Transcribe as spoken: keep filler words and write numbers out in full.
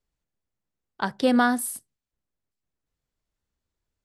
開けます。